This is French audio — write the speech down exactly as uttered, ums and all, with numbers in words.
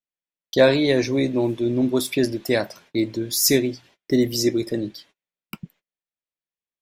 Carey a joué dans de nombreuses pièces de théâtre et de séries télévisées britanniques.